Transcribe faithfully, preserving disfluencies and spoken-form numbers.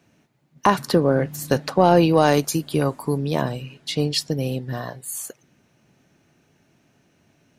Afterwards, the Twa-Yuai Jikyo Ku-Miyai changed the name as